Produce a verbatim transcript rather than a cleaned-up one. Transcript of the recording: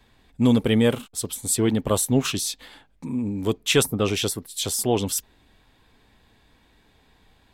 Ну, например, собственно, сегодня проснувшись, вот честно, даже сейчас, вот сейчас сложно вспомнить,